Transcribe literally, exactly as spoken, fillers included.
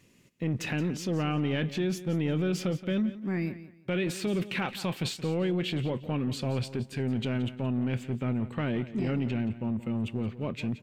intense around the edges than the others have been. Right. But it sort of caps off a story, which is what Quantum of Solace did too in the James Bond myth with Daniel Craig, the yeah. only James Bond films worth watching.